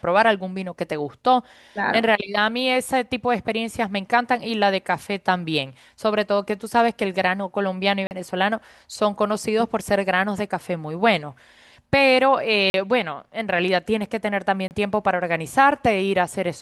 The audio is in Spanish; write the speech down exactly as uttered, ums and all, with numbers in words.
probar algún vino que te gustó. En Claro. realidad a mí ese tipo de experiencias me encantan y la de café también. Sobre todo que tú sabes que el grano colombiano y venezolano son conocidos por ser granos de café muy buenos. Pero eh, bueno, en realidad tienes que tener también tiempo para organizarte e ir a hacer esos